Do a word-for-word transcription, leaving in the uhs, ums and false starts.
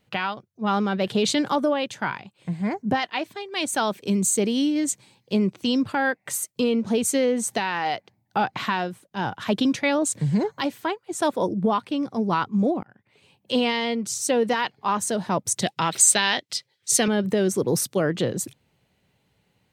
out while I'm on vacation, although I try. Mm-hmm. But I find myself in cities, in theme parks, in places that uh, have uh, hiking trails. Mm-hmm. I find myself walking a lot more. And so that also helps to offset some of those little splurges.